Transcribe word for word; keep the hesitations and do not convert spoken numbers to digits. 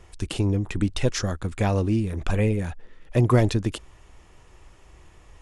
the kingdom to be tetrarch of Galilee and Perea, and granted the